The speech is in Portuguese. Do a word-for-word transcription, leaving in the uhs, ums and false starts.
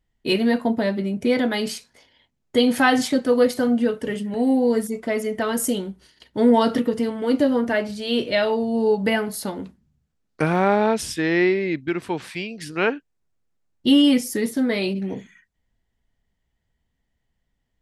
Ele me acompanha a vida inteira, mas tem fases que eu tô gostando de outras músicas. Então, assim, um outro que eu tenho muita vontade de ir é o Benson. Ah, sei. Beautiful Things, né? Isso, isso mesmo.